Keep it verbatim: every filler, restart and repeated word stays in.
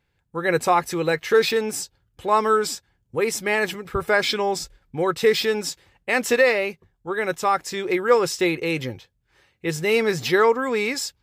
We're going to talk to electricians, plumbers, waste management professionals, morticians, and today we're going to talk to a real estate agent. His name is Gerald Ruiz,